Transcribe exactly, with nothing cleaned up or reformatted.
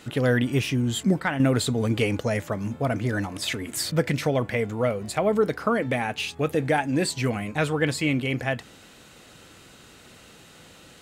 circularity issues were kind of noticeable in gameplay from what I'm hearing on the streets. The controller paved roads. However, the current batch, what they've got in this joint, as we're going to see in gamepad